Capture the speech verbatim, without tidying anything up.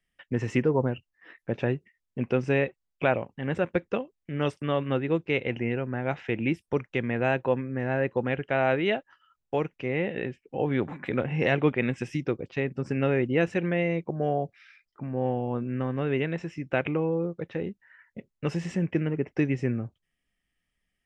necesito comer, ¿cachai? Entonces, claro, en ese aspecto no, no, no digo que el dinero me haga feliz porque me da, com- me da de comer cada día, porque es obvio que no, es algo que necesito, ¿cachai? Entonces no debería hacerme como, como, no, no debería necesitarlo, ¿cachai? Eh, No sé si se entiende lo que te estoy diciendo.